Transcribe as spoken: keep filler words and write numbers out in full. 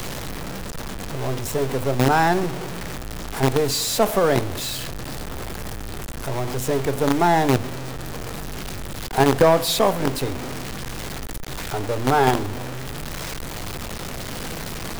I want to think of the man and his sufferings. I want to think of the man and God's sovereignty, and the man